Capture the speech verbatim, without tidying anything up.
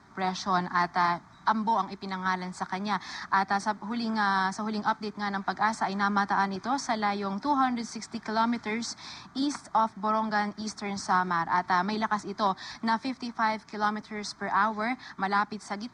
presyon at uh, Ambo ang ipinangalan sa kanya. At uh, sa huling uh, sa huling update nga ng Pag-asa ay namataan ito sa layong two hundred sixty kilometers east of Borongan, Eastern Samar. At uh, may lakas ito na fifty-five kilometers per hour malapit sa gitna